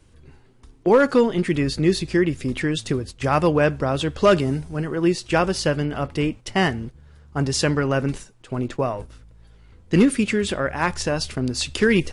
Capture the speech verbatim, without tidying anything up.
Oracle introduced new security features to its Java web browser plugin when it released Java seven Update ten on December eleventh, twenty twelve. The new features are accessed from the Security